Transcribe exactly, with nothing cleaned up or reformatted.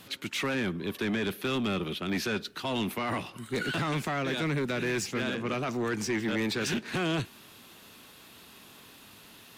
to portray him if they made a film out of it? And he said, Colin Farrell. Yeah, Colin Farrell, I yeah. don't know who that is, but, yeah. but I'll have a word and see if you'd be interested.